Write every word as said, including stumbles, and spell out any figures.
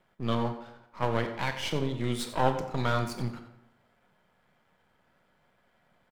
know how I actually use all the commands in